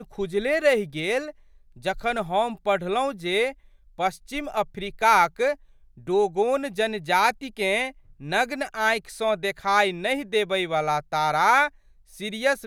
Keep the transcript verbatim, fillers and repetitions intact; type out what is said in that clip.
खुजले रहि गेल जखन हम पढ़लहुँ जे पश्चिम अफ्रीकाक डोगोन जनजातिकेँ नग्न आँखि सँ देखाइ नहि देबयवला तारा सिरियस